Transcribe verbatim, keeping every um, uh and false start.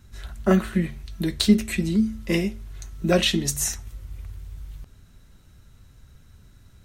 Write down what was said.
inclus de Kid Cudi et d'Alchemist.